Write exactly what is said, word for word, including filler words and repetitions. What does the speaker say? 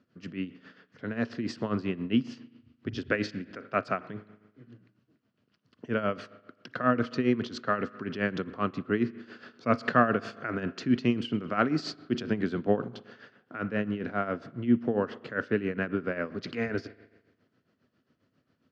Would you be kind of F three Swansea and Neath, which is basically that, that's happening. Mm-hmm. You'd have the Cardiff team, which is Cardiff, Bridgend and Pontypridd. So that's Cardiff, and then two teams from the Valleys, which I think is important. And then you'd have Newport, Caerphilly and Ebbw Vale, which again is